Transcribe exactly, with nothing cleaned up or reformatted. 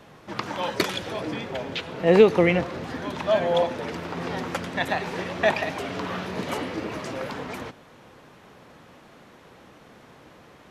Let's go, Karina.